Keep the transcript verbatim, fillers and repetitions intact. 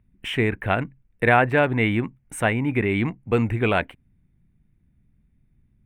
ഷേർഖാൻ രാജാവിനെയും സൈനികരെയും ബന്ദികളാക്കി.